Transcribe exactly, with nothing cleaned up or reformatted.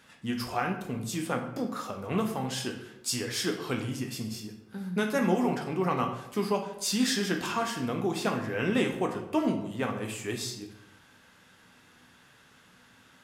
以传统计算不可能的方式解释和理解信息。嗯，那在某种程度上呢，就是说其实是它是能够像人类或者动物一样来学习。